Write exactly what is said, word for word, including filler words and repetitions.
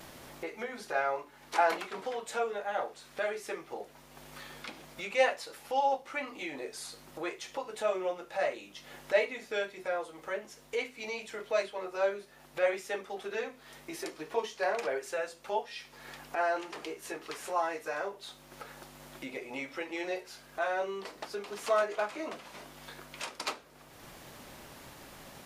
it moves down and you can pull the toner out. Very simple. You get four print units which put the toner on the page. They do thirty thousand prints. If you need to replace one of those, very simple to do. You simply push down where it says push and it simply slides out. You get your new print units and simply slide it back in.